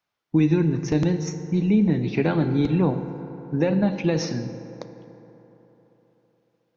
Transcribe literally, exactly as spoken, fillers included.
Wid ur nettamen s tilin n kra n Yillu, ddren ɣef lasen.